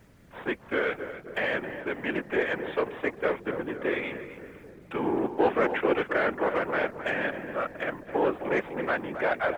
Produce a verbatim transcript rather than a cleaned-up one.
sector and the military and sub-sector of the military to overthrow the current government and uh, impose Les Maniga as